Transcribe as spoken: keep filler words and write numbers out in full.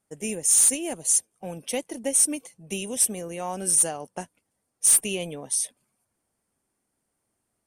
Divas sievas un četrdesmit divus miljonus zelta. Stieņos.